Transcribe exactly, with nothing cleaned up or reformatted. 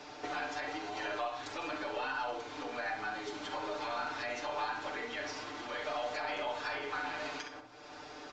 การใช้ที่นี้แล้วก็ก็เหมือนกับว่าเอาโรงแรมมาในชุมชนแล้วก็ให้ชาวบ้านเขาได้มีอาชีพด้วยก็เอาไก่เอาไข่มาอะไร